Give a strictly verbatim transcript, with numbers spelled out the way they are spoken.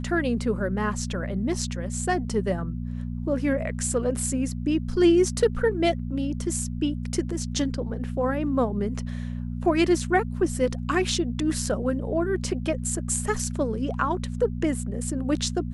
turning to her master and mistress, said to them, "Will your excellencies be pleased to permit me to speak to this gentleman for a moment? For it is requisite I should do so in order to get successfully out of the business in which the